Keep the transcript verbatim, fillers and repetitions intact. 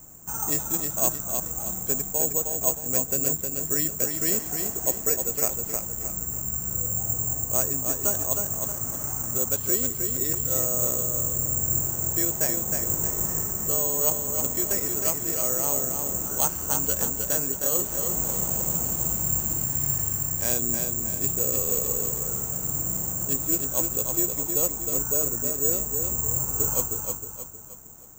Is this of twenty-four watts of maintenance-free battery to operate the truck. Uh, inside of the battery is a fuel tank. So the fuel tank is roughly around one hundred ten liters, and it's a it's used of the fuel filter to filter the diesel to up to up to up.